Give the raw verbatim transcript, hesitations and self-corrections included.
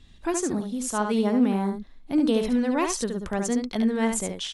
Presently he saw the young man, and gave him the rest of the present and the message.